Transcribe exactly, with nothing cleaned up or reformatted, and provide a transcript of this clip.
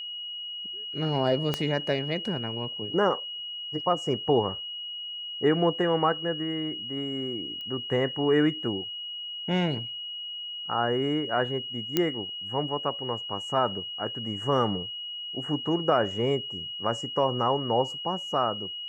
Não, aí você já tá inventando alguma coisa. Não, tipo assim, porra. Eu montei uma máquina de, de, do tempo, eu e tu. Hum, Aí a gente diz, Diego, vamos voltar pro nosso passado? Aí tu diz, vamos. O futuro da gente vai se tornar o nosso passado.